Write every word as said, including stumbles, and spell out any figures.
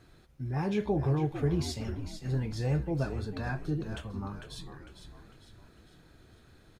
Magical Girl Pretty Sammy is an example that was adapted into a manga series.